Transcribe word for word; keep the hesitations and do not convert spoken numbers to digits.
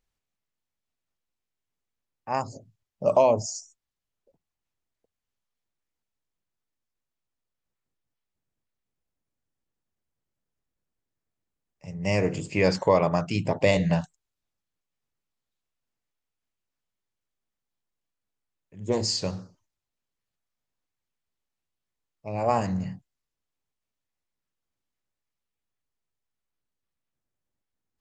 Ah, Ors. È nero, ci scrive a scuola, matita, penna. Gesso, la lavagna.